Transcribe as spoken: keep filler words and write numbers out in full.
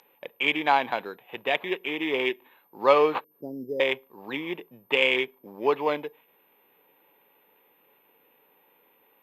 at eighty-nine hundred. Hideki at eighty-eight. Rose, Sanjay, Reed, Day, Woodland,